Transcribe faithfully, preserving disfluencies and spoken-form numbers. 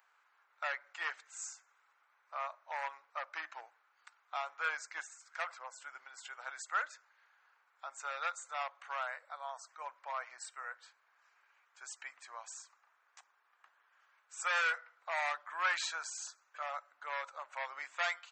uh, gifts uh, on uh, people. And those gifts come to us through the ministry of the Holy Spirit. And so let's now pray and ask God by His Spirit to speak to us. So, our gracious uh, God and Father, we thank